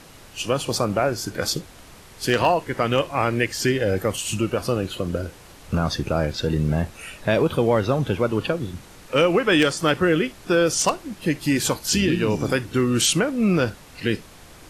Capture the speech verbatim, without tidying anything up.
Souvent, soixante balles, c'est assez. C'est rare que t'en as en excès euh, quand tu tues deux personnes avec soixante balles. Non, c'est clair, solidement. Euh, outre Warzone, t'as joué à d'autres choses? Euh, oui, ben, il y a Sniper Elite cinq qui est sorti oui. il y a peut-être deux semaines. Je l'ai